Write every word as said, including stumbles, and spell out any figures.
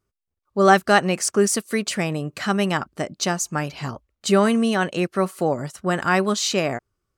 Well, I've got an exclusive free training coming up that just might help. Join me on April fourth when I will share